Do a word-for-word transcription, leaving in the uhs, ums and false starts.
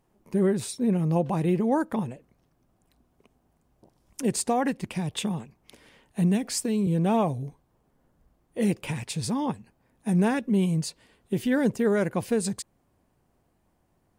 there was, you know, nobody to work on it. It started to catch on. And next thing you know, it catches on. And that means if you're in theoretical physics,